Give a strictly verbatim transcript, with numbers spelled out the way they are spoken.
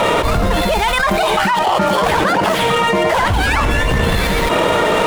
けられません。